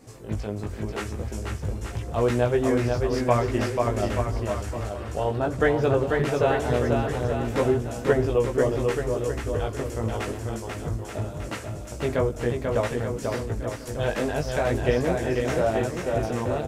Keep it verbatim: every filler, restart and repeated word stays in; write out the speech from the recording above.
in terms of food and stuff. I would never use never Sparky, Sparky, Sparky. Well, that brings a little brings a little and, and probably brings a little brings a little brings a little. I prefer mine. I think I would pick Dark. Uh, in S K I Gaming, it's an OLED.